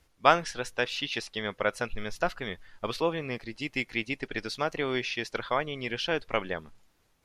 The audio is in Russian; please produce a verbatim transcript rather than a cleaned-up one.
Банк с ростовщическими процентными ставками, обусловленные кредиты и кредиты, предусматривающие страхование, не решают проблемы.